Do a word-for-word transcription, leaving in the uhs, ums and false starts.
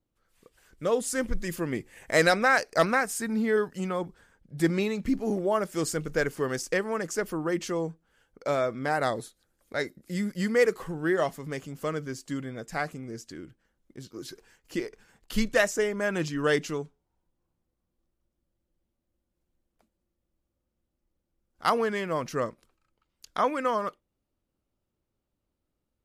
No sympathy for me. And I'm not, I'm not sitting here, you know, demeaning people who want to feel sympathetic for him. It's everyone except for Rachel uh, Maddow. Like, you, you made a career off of making fun of this dude and attacking this dude. It's, keep that same energy, Rachel. I went in on Trump. I went on.